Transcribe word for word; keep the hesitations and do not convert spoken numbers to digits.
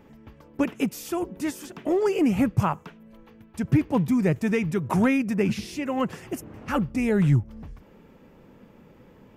But it's so dis. Only in hip hop do people do that. Do they degrade? Do they shit on? It's how dare you?